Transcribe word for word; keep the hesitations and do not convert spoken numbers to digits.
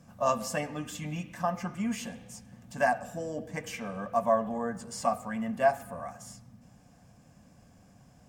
of Saint Luke's unique contributions to that whole picture of our Lord's suffering and death for us.